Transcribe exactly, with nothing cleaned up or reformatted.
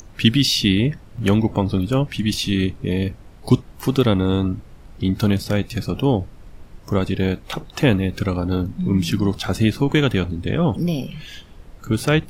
비비씨, 영국 방송이죠. 비비씨의 굿푸드라는 인터넷 사이트에서도 브라질의 탑 텐에 들어가는 음. 음식으로 자세히 소개가 되었는데요. 네. 그 사이트